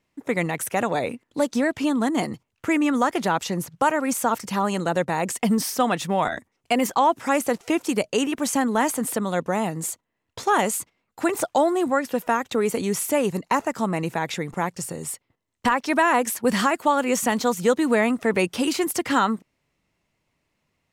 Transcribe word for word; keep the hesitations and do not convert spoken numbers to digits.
for your next getaway, like European linen, premium luggage options, buttery soft Italian leather bags, and so much more. And is all priced at fifty to eighty percent less than similar brands. Plus, Quince only works with factories that use safe and ethical manufacturing practices. Pack your bags with high-quality essentials you'll be wearing for vacations to come